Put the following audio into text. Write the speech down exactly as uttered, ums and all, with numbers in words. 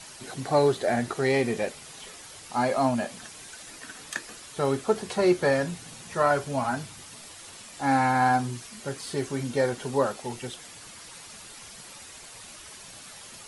composed and created it. I own it. So we put the tape in, drive one, and let's see if we can get it to work. We'll just